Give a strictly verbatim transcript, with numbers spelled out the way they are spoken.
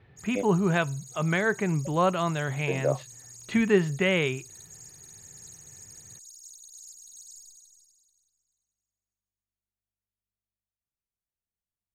people who have American blood on their hands to this day.